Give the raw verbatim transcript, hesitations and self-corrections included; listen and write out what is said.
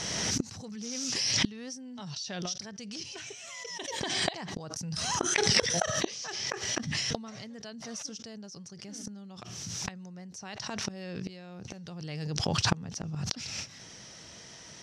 Problem lösen. Ach, Sherlock. Strategie. Ja, Watson. Um am Ende dann festzustellen, dass unsere Gäste nur noch einen Moment Zeit hat, weil wir dann doch länger gebraucht haben als erwartet.